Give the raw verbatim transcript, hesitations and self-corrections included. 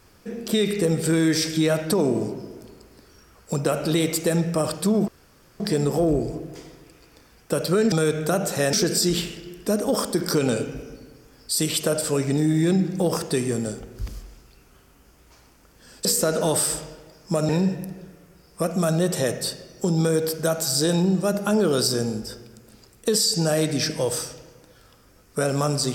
Kijk dem vösch giato, und dat lädt dem partout in Roh. Dat wünscht me, dat henschet sich dat ochte könne, sich dat vergnügen ochte jünne. Ist dat oft, man, wat man net het, und möt dat sinn, wat andere sind. Ist neidisch oft, weil man sich